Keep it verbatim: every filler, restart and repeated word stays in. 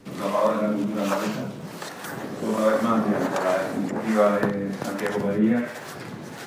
Ahora la cultura malesa, una vez más desde la iniciativa de Santiago Badía.